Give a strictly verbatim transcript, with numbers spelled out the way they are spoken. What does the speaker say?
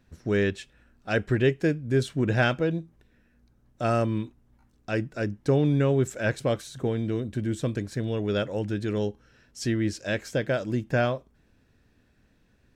which I predicted this would happen. Um, I I don't know if Xbox is going to, to do something similar with that all digital Series X that got leaked out.